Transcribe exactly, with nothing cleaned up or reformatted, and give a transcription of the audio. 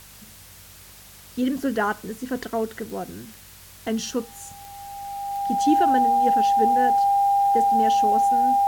Jedem Soldaten ist sie vertraut geworden. Ein Schutz. Je tiefer man in ihr verschwindet, desto mehr Chancen